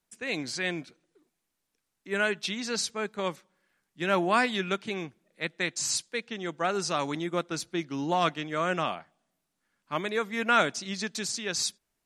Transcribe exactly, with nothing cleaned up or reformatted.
things. And, you know, Jesus spoke of, you know, why are you looking at that speck in your brother's eye when you got this big log in your own eye? How many of you know it's easier to see a speck